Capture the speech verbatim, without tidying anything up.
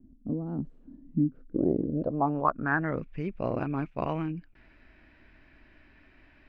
Alas, he exclaimed, among what manner of people am I fallen?